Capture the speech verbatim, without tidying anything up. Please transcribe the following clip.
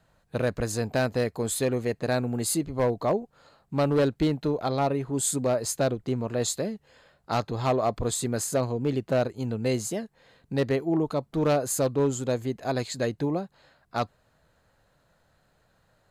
Representante Conselho Veterano Município Baucau, Manuel Pinto Alari Husuba, Estado Timor-Leste, atu halo aproximação militar Indonésia, nebe ulu captura saudoso David Alex Daitula,